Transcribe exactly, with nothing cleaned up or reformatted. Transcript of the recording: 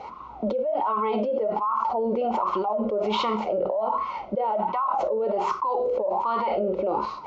Given already the vast holdings of long positions in oil, there are doubts over the scope for further inflows.